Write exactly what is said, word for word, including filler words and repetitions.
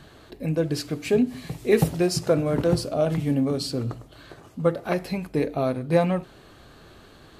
in the description if these converters are universal, but I think they are. They are not